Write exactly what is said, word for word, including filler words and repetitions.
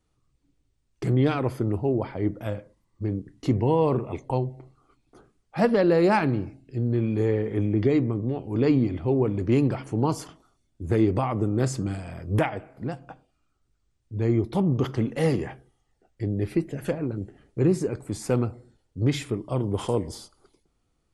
كان يعرف إن هو هيبقى من كبار القوم. هذا لا يعني إن اللي جايب مجموع قليل هو اللي بينجح في مصر زي بعض الناس ما ادعت، لا، ده يطبق الآية إن فعلا رزقك في السماء مش في الأرض خالص.